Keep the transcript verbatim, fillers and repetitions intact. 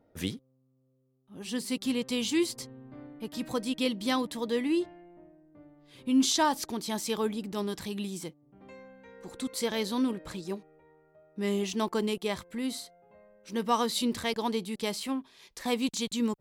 vie? Je sais qu'il était juste et qu'il prodiguait le bien autour de lui. Une châsse contient ses reliques dans notre église. Pour toutes ces raisons, nous le prions. Mais je n'en connais guère plus. Je n'ai pas reçu une très grande éducation. Très vite, j'ai dû m'occuper